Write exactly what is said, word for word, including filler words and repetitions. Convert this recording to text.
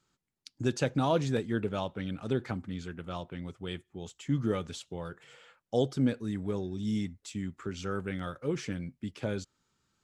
the technology that you're developing and other companies are developing with wave pools to grow the sport ultimately will lead to preserving our ocean, because